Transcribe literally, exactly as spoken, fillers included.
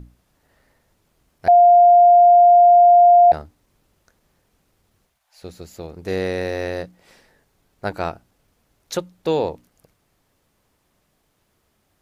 やん。そうそうそう。で、なんか、ちょっと、